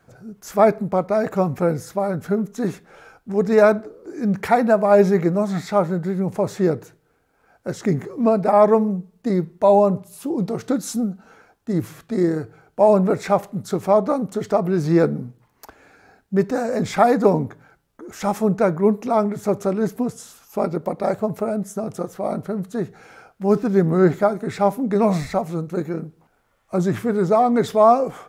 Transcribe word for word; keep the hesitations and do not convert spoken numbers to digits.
zweiten Parteikonferenz zweiundfünfzig wurde ja in keiner Weise Genossenschaftsentwicklung forciert. Es ging immer darum, die Bauern zu unterstützen, die, die Bauernwirtschaften zu fördern, zu stabilisieren. Mit der Entscheidung Schaffung der Grundlagen des Sozialismus, zweite Parteikonferenz neunzehnhundertzweiundfünfzig, wurde die Möglichkeit geschaffen, Genossenschaften zu entwickeln. Also ich würde sagen, es war